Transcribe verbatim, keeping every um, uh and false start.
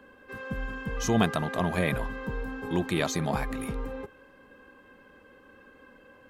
Suomentanut Anu Heino. Lukija Simo Häkli.